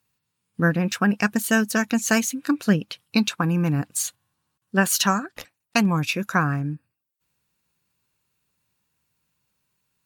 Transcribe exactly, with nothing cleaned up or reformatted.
Murder in twenty episodes are concise and complete in twenty minutes. Less talk and more true crime.